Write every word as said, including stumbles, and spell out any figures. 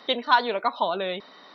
กินข้าวอยู่แล้วก็ขอเลย